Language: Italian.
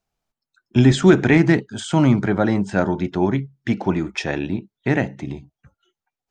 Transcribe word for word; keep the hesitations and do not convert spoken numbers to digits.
Le sue prede sono in prevalenza roditori, piccoli uccelli e rettili.